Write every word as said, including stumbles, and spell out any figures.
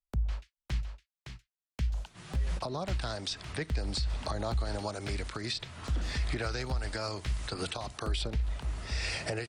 A lot of times, victims are not going to want to meet a priest. You know, they want to go to the top person. And it